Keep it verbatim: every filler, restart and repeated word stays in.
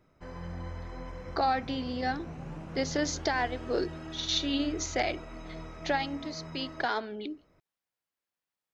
Cordelia, this is terrible, she said, trying to speak calmly.